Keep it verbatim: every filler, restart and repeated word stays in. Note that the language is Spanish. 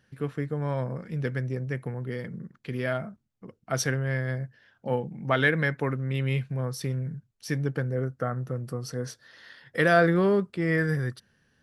chico fui como independiente, como que quería hacerme o valerme por mí mismo sin, sin depender tanto. Entonces, era algo que desde chico